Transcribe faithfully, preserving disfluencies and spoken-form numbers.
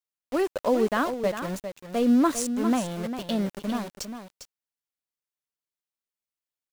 With or without bedrooms, they must remain at the inn for the night.